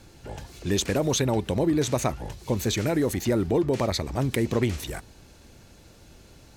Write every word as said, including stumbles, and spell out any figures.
Le esperamos en Automóviles Bazago, concesionario oficial Volvo para Salamanca y provincia.